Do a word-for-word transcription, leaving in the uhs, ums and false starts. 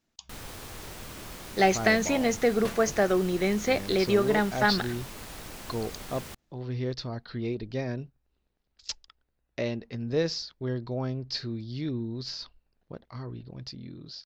La estancia en este grupo estadounidense okay, le dio so gran we'll fama. Go up over here to our create again. And in this, we're going to use, what are we going to use?